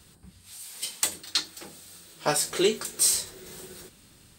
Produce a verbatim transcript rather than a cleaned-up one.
has clicked.